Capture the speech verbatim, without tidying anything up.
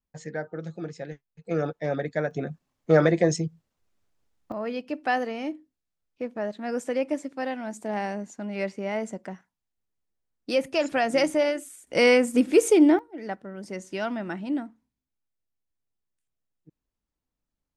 hacer acuerdos comerciales en, Am- en América Latina, en América en sí. Oye, qué padre, ¿eh? Qué padre. Me gustaría que así fueran nuestras universidades acá. Y es que el francés es, es difícil, ¿no? La pronunciación, me imagino.